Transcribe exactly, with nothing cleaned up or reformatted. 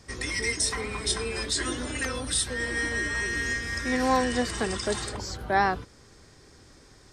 You know what, I'm just gonna put this back.